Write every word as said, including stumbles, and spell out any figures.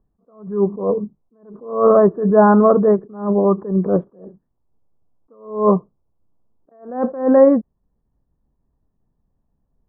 तो जू को मेरे को ऐसे जानवर देखना बहुत इंटरेस्ट है। तो पहले पहले ही